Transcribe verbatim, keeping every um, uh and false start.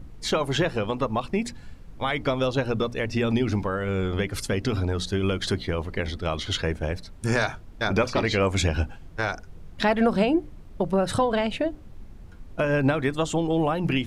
iets over zeggen, want dat mag niet. Maar ik kan wel zeggen dat R T L Nieuws een paar uh, week of twee terug een heel stu- leuk stukje over kerncentrales geschreven heeft. Ja, ja dat precies. Kan ik erover zeggen. Ja. Ga je er nog heen? Op uh, schoolreisje? Uh, nou, dit was een online brief